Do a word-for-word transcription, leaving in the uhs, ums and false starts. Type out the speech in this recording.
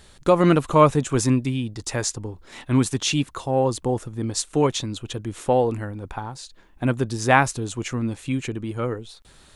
Government of Carthage was indeed detestable, and was the chief cause both of the misfortunes which had befallen her in the past, and of the disasters which were in the future to be hers.